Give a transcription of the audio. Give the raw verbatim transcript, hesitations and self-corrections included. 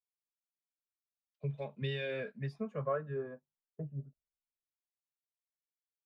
Je comprends. Mais, heu, mais sinon tu m'as parlé de